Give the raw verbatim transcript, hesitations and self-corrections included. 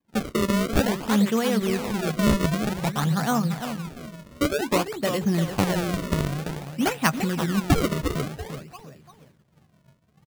to enjoy a read on her own. A book that isn't as might have to move